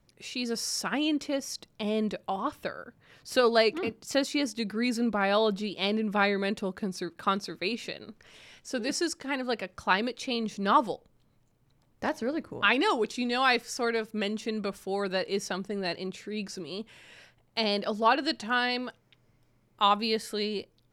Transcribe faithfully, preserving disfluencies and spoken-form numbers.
she's a scientist and author. So, like, mm. it says she has degrees in biology and environmental conser- conservation. So mm. this is kind of like a climate change novel. That's really cool. I know, which, you know, I've sort of mentioned before that is something that intrigues me. And a lot of the time, obviously,